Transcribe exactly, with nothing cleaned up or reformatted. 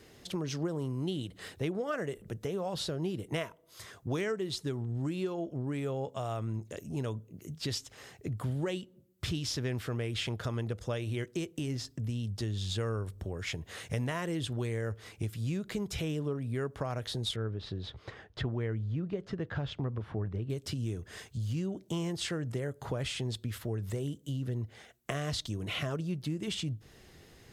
customers really need. They wanted it, but they also need it. Now, where does the real, real, um, you know, just great piece of information come into play here? It is the deserve portion. And that is where, if you can tailor your products and services to where you get to the customer before they get to you, you answer their questions before they even ask you. And how do you do this? You